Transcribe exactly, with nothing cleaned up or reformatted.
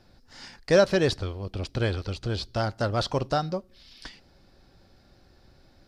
Queda hacer esto, otros tres, otros tres, tal, tal, vas cortando.